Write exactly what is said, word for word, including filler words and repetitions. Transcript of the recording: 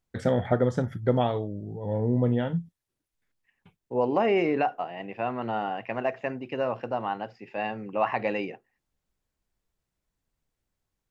اجسام او حاجه مثلا في الجامعه او أو عموما يعني؟ والله لا، يعني فاهم، انا كمال الاجسام دي كده واخدها مع نفسي، فاهم، اللي هو حاجه ليا.